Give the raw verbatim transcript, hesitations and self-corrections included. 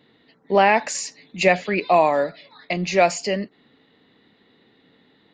Lax, Jeffrey R., and Justin